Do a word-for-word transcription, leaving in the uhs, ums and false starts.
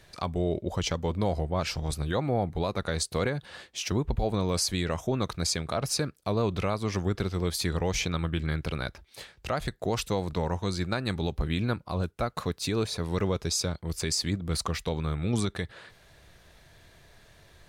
або у хоча б одного вашого знайомого була така історія, що ви поповнили свій рахунок на сім-картці, але одразу ж витратили всі гроші на мобільний інтернет. Трафік коштував дорого, з'єднання було повільним, але так хотілося вирватися в цей світ безкоштовної музики,